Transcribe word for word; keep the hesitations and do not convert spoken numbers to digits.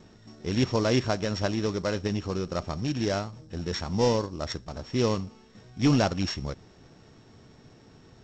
el hijo o la hija que han salido que parecen hijos de otra familia, el desamor, la separación y un larguísimo.